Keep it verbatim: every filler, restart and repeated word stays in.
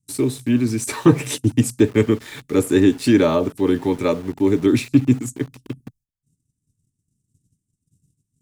Seus filhos estão aqui esperando para ser retirado, foram encontrados no corredor X aqui.